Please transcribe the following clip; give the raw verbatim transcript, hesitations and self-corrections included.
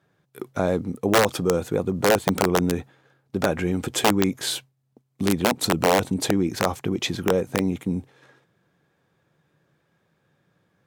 um, a water birth. We had a birthing pool in the, the bedroom for two weeks leading up to the birth and two weeks after, which is a great thing. You can